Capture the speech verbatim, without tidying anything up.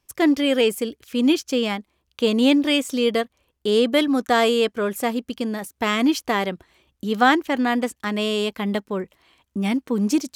Cross country റേസിൽ finish ചെയ്യാൻ Kenyan raise leader Abel മുതായയെ പ്രോത്സാഹിപ്പിക്കുന്ന Spanish താരം ഇവാൻ ഫെർണാണ്ടസ് അനയയെ കണ്ടപ്പോൾ ഞാൻ പുഞ്ചിരിച്ചു.